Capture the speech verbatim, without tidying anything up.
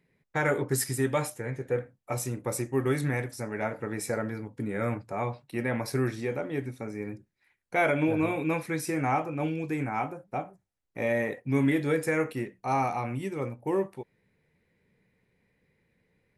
Cara, eu pesquisei bastante, até assim, passei por dois médicos, na verdade, pra ver se era a mesma opinião e tal, porque, né, uma cirurgia dá medo de fazer, né? Cara, não, Aham. não, não influenciei nada, não mudei nada, tá? É, meu medo antes era o quê? A, a amígdala no corpo